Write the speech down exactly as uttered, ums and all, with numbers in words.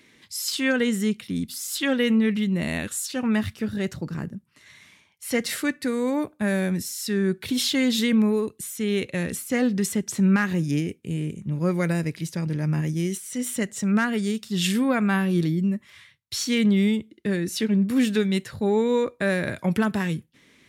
sur les éclipses, sur les nœuds lunaires, sur Mercure rétrograde. Cette photo, euh, ce cliché Gémeaux, c'est euh, celle de cette mariée, et nous revoilà avec l'histoire de la mariée, c'est cette mariée qui joue à Marilyn, pieds nus, euh, sur une bouche de métro, euh, en plein Paris.